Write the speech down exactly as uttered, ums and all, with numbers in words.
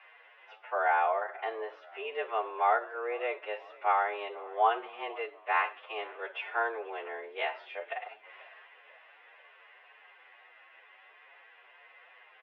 per hour, and the speed of a Margarita Gasparian one-handed backhand return winner yesterday.